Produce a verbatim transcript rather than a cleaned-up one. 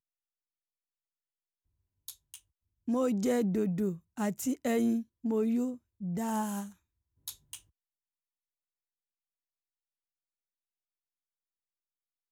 Mo jẹ dòdò àti ẹyin mo yó dáa.